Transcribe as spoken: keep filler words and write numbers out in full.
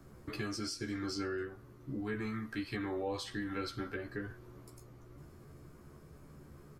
Kansas City, Missouri. Whiting became a Wall Street investment banker.